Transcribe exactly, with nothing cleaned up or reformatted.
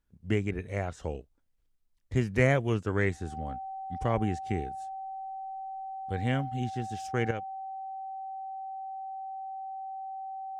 bigoted asshole. His dad was the racist one, and probably his kids. But him, he's just a straight up